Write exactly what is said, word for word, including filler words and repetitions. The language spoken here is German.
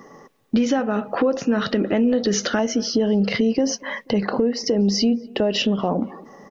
Dieser war kurz nach dem Ende des Dreißigjährigen Krieges der größte im süddeutschen Raum.